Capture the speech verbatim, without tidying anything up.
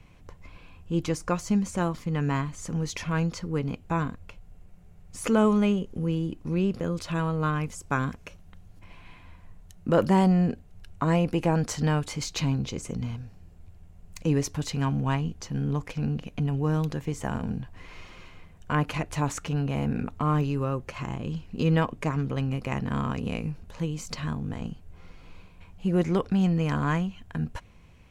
He just got himself in a mess and was trying to win it back. Slowly, we rebuilt our lives back. But then I began to notice changes in him. He was putting on weight and looking in a world of his own. I kept asking him, "Are you okay? You're not gambling again, are you? Please tell me." He would look me in the eye and